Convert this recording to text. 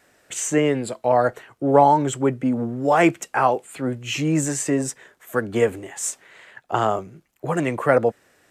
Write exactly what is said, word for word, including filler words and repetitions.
sins, our wrongs would be wiped out through Jesus's forgiveness. Um, what an incredible